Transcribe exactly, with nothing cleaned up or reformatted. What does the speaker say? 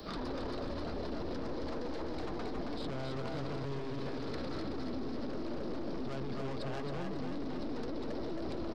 So we're going to be ready for attack.